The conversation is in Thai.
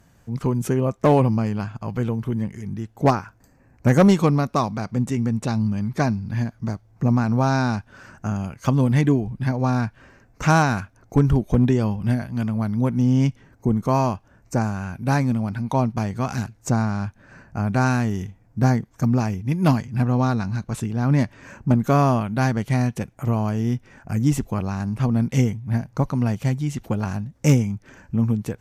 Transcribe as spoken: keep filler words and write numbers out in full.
ลงทุนซื้อลอตโต้ทำไมล่ะเอาไปลงทุนอย่างอื่นดีกว่าแต่ก็มีคนมาตอบแบบเป็นจริงเป็นจังเหมือนกันนะฮะแบบประมาณว่าคำนวณให้ดูนะฮะว่าถ้าคุณถูกคนเดียวนะฮะเงินรางวัลงวดนี้คุณก็จะได้เงินรางวัลทั้งก้อนไปก็อาจจะได้ได้กำไรนิดหน่อยนะเพราะว่าหลังหักภาษีแล้วเนี่ยมันก็ได้ไปแค่เจ็ดร้อยยี่สิบกว่าล้านเท่านั้นเองนะฮะก็กำไรแค่ยี่สิบกว่าล้านเองลงทุนเจ็ด